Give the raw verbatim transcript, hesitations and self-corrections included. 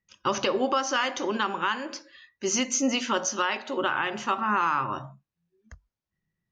Auf der Oberseite und am Rand besitzen sie verzweigte oder einfache Haare.